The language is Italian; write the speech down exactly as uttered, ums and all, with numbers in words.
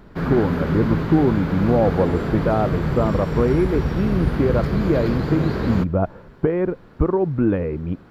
Con Berlusconi di nuovo all'ospedale San Raffaele in terapia intensiva per problemi